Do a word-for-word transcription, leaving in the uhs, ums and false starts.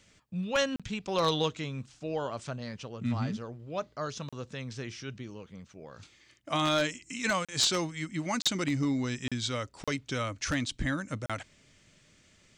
When people are looking for a financial advisor, mm-hmm. what are some of the things they should be looking for? Uh, you know, so you, you want somebody who is uh, quite uh, transparent about